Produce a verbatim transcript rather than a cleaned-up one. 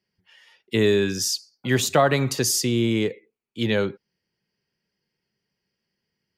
is you're starting to see, you know,